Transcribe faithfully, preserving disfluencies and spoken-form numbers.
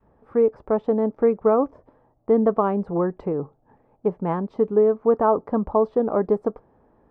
free expression and free growth, then the vines were too. If man should live without compulsion or discipline,